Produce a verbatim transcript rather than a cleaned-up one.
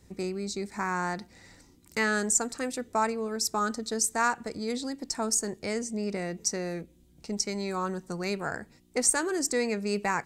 babies you've had. And sometimes your body will respond to just that, but usually Pitocin is needed to continue on with the labor. If someone is doing a V BAC